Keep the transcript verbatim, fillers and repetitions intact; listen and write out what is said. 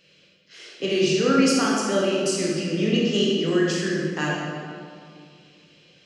It is your responsibility to communicate your truth better.